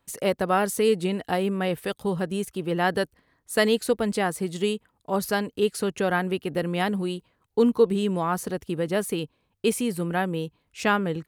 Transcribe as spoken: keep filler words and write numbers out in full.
اس اعتبار سے جن ائمہ فقہ و حدیث کی ولادت سنہ ایک سو پنچاس ہجری اور سنہ ایک سو چورینوے کے درمیان ہوئی ان کو بھی معاصرت کی وجہ سے اسی زمرہ میں شامل